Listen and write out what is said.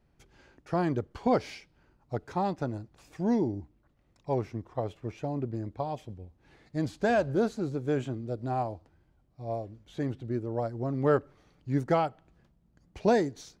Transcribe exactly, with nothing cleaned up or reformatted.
trying to push a continent through ocean crust was shown to be impossible. Instead, this is the vision that now uh, seems to be the right one, where you've got plates